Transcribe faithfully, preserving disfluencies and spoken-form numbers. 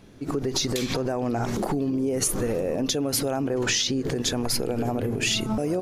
Cu decide întotdeauna cum este, în ce măsură am reușit, în ce măsură n-am reușit. Eu